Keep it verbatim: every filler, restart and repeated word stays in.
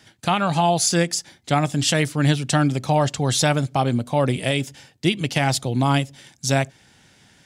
Connor Hall, sixth. Jonathan Schaefer in his return to the Cars Tour, seventh. Bobby McCarty, eighth. Deep McCaskill, ninth. Zach